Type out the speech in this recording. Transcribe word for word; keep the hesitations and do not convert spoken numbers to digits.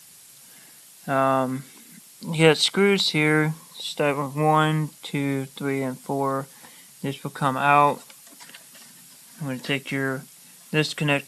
Um, you got screws here. Start with one, two, three, and four. This will come out. I'm going to take your this connector